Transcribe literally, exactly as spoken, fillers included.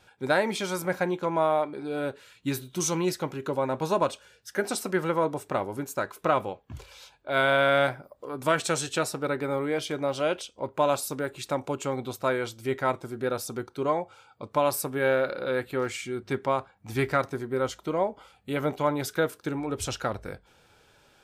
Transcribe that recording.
Wydaje mi się, że z mechaniką ma, e, jest dużo mniej skomplikowana, bo zobacz, skręcasz sobie w lewo albo w prawo, więc tak, w prawo. E, dwadzieścia życia sobie regenerujesz, jedna rzecz, odpalasz sobie jakiś tam pociąg, dostajesz dwie karty, wybierasz sobie którą, odpalasz sobie jakiegoś typa, dwie karty, wybierasz którą i ewentualnie sklep, w którym ulepszasz karty.